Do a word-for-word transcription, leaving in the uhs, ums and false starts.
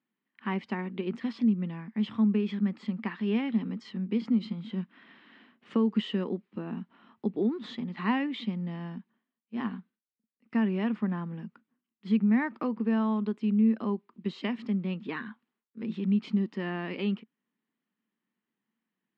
Hij heeft daar de interesse niet meer naar. Hij is gewoon bezig met zijn carrière en met zijn business. En ze focussen op, uh, op ons en het huis. En uh, ja, carrière voornamelijk. Dus ik merk ook wel dat hij nu ook beseft en denkt, ja, weet je, niets nut, uh, één keer.